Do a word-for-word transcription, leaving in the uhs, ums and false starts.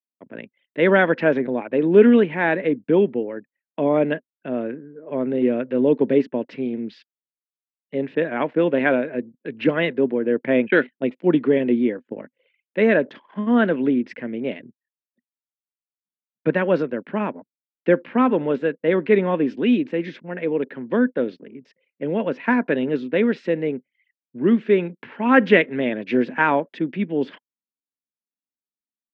company. They were advertising a lot. They literally had a billboard on uh, on the uh, the local baseball team's infield, outfield. They had a, a, a giant billboard they were paying sure. like forty grand a year for. They had a ton of leads coming in, but that wasn't their problem. Their problem was that they were getting all these leads. They just weren't able to convert those leads. And what was happening is they were sending roofing project managers out to people's